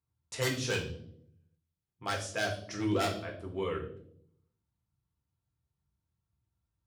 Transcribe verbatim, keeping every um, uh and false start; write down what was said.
Tension. My staff drew up at the word.